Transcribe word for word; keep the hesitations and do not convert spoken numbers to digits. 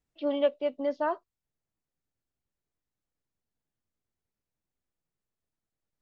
क्यों नहीं रखती अपने साथ?